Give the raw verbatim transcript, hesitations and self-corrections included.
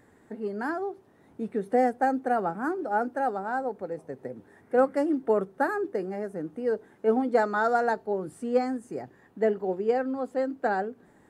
marginados y que ustedes están trabajando, han trabajado por este tema. Creo que es importante en ese sentido, es un llamado a la conciencia del gobierno central